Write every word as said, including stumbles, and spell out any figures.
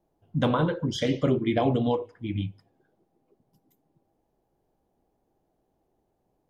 Demana consell per oblidar un amor prohibit.